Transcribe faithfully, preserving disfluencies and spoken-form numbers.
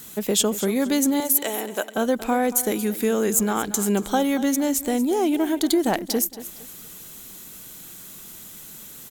beneficial for your business and the other parts that you feel is not doesn't apply to your business, then yeah, you don't have to do that. Just